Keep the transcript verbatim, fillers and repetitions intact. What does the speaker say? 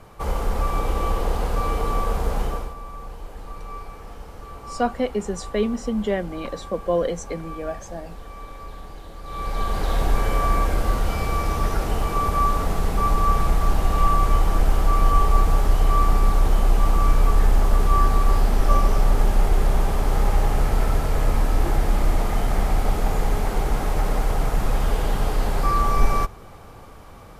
Soccer is as famous in Germany as football is in the U S A.